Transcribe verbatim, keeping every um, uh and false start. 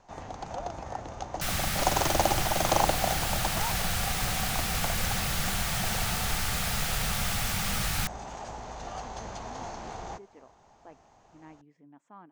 Digital, like you're not using the sauna.